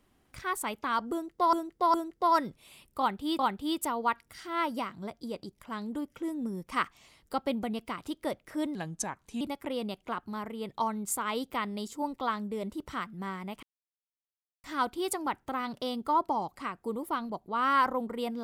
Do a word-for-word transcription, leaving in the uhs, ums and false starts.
ค่าสายตาเบื้องต้นเบื้องต้นเบื้องต้นก่อนที่ก่อนที่จะวัดค่าอย่างละเอียดอีกครั้งด้วยเครื่องมือค่ะก็เป็นบรรยากาศที่เกิดขึ้นหลังจากที่นักเรียนเนี่ยกลับมาเรียนออนไซต์กันในช่วงกลางเดือนที่ผ่านมานะคะข่าวที่จังหวัดตรังเองก็บอกค่ะคุณผู้ฟังบอกว่าโรงเรียน